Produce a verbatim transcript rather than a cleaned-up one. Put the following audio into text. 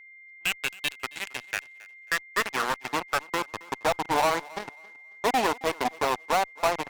Video represents a source of W R E T. Video taken shows black fighting